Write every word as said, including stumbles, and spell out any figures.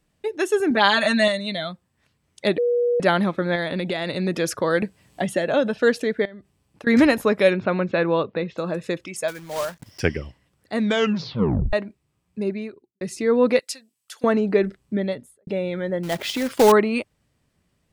this isn't bad. And then, you know, it downhill from there. And again, in the Discord, I said, oh, the first three three minutes look good. And someone said, well, they still had fifty-seven more to go. And then said, maybe this year we'll get to twenty good minutes a game. And then next year, forty.